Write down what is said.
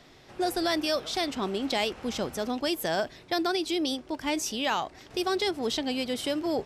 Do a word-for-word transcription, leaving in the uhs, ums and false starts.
垃圾乱丢、擅闯民宅、不守交通规则，让当地居民不堪其扰。地方政府上个月就宣布，